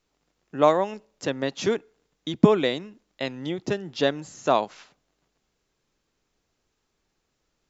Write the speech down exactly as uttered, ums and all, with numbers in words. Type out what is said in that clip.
Lorong Temechut Ipoh Lane and Newton GEMS South